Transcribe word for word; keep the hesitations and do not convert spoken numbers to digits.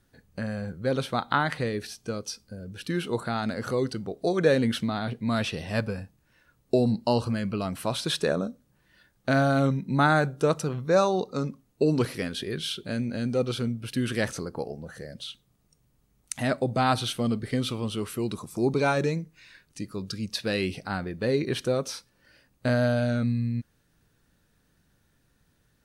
uh, weliswaar aangeeft dat uh, bestuursorganen een grote beoordelingsmarge hebben om algemeen belang vast te stellen. Uh, maar dat er wel een ondergrens is en, en dat is een bestuursrechtelijke ondergrens. Hè, op basis van het beginsel van zorgvuldige voorbereiding, artikel drie punt twee A W B is dat. Um,